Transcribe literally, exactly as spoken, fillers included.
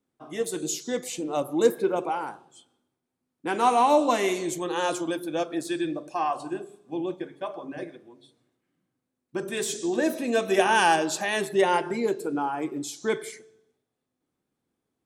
gives a description of lifted up eyes. Now, not always when eyes were lifted up is it in the positive. We'll look at a couple of negative ones. But this lifting of the eyes has the idea tonight in Scripture